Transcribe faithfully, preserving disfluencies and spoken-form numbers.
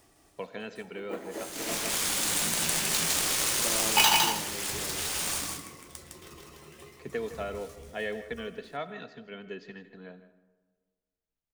Por general siempre veo desde acá. ¿Qué te gusta ver vos? ¿Hay algún género que te llame o simplemente el cine en general?